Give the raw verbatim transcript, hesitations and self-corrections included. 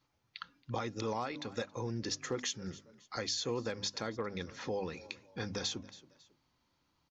By the light of their own destruction I saw them staggering and falling, and their